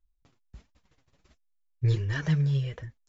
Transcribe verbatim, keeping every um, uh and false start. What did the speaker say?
Не надо мне это.